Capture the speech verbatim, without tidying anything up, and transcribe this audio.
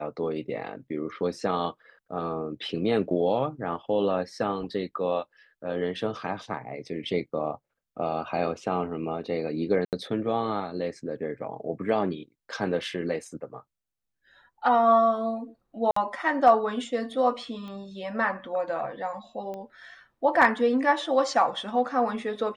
要多一点，比如说像嗯平面国，然后了像这个呃人生海海，就是这个呃还有像什么这个一个人的村庄啊类似的这种，我不知道你看的是类似的吗？嗯，我看的文学作品也蛮多的，然后我感觉应该是我小时候看文学作